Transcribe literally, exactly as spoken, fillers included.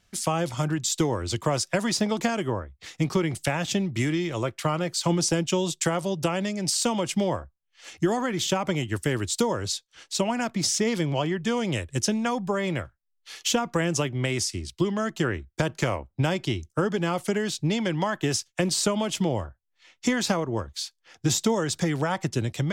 five hundred stores across every single category, including fashion, beauty, electronics, home essentials, travel, dining, and so much more. You're already shopping at your favorite stores, so why not be saving while you're doing it? It's a no-brainer. Shop brands like Macy's, Bluemercury, Petco, Nike, Urban Outfitters, Neiman Marcus, and so much more. Here's how it works. The stores pay Rakuten a commission